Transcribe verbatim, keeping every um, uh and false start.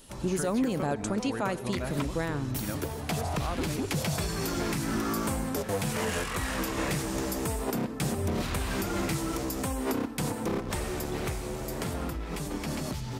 He was only about twenty-five feet from the ground. You know, just automate.